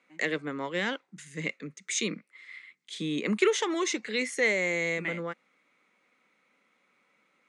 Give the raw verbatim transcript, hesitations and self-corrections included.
ערב ממוריאל, והם טיפשים. כי הם כאילו שמעו שקריס מנואל...